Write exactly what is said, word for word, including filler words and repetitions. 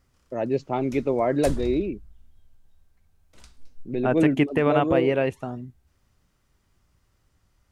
राजस्थान की तो वार्ड लग गई। अच्छा, बिल्कुल कितने बना मतलब पाई है राजस्थान?